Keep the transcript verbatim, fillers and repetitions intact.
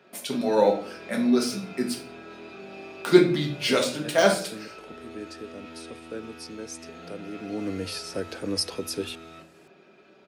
tomorrow. And listen, it's could be just a test. Software nutzen lässt, dann eben ohne mich, sagt Hannes trotzig.